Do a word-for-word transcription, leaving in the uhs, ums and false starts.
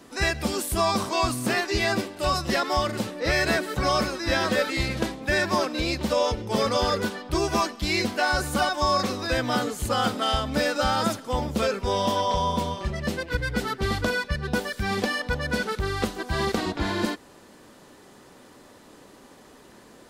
De tus ojos sedientos de amor, eres flor de Arelí, de bonito color. Tu boquita sabor de manzana me das con fervor.